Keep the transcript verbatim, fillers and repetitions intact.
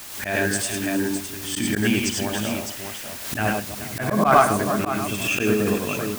pads to suit your needs more so. Now, I have unboxed them to show you what they look like.